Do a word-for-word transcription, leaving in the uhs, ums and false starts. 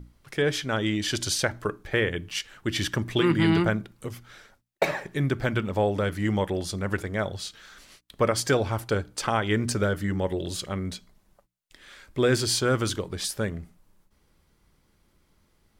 that is, it's just a separate page which is completely mm-hmm. independent of independent of all their view models and everything else. But I still have to tie into their view models, and Blazor Server's got this thing